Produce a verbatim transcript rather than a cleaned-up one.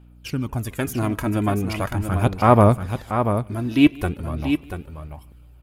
schlimme Konsequenzen haben kann, wenn man einen Schlaganfall hat, aber, aber man lebt dann immer noch. Lebt dann immer noch.